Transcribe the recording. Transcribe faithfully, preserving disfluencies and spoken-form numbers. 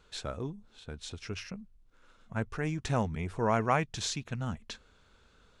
"So," said Sir Tristram, "I pray you tell me, for I ride to seek a knight."